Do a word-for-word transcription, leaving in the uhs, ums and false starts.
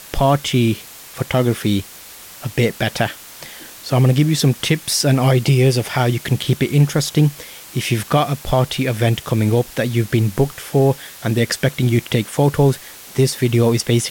party photography a bit better. So I'm going to give you some tips and ideas of how you can keep it interesting. If you've got a party event coming up that you've been booked for and they're expecting you to take photos, this video is basically